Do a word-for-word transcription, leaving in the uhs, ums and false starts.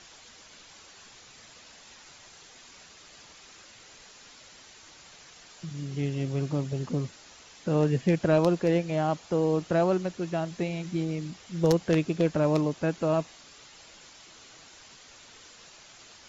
जी जी बिल्कुल बिल्कुल। तो जैसे ट्रैवल करेंगे आप, तो ट्रैवल में तो जानते हैं कि बहुत तरीके का ट्रैवल होता है, तो आप